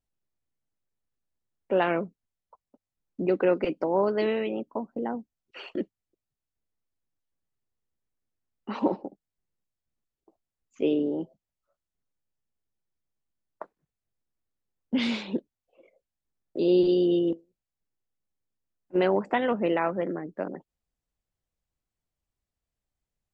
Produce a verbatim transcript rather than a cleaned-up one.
Claro, yo creo que todo debe venir congelado. Sí, y me gustan los helados del McDonald's.